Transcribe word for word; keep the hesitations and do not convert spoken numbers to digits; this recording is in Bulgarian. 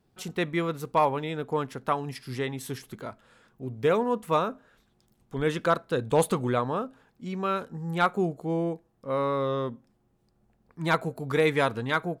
че те биват запалвани на клон черта унищожени също така. Отделно от това, понеже картата е доста голяма, има няколко, а, няколко грейвярда, няколко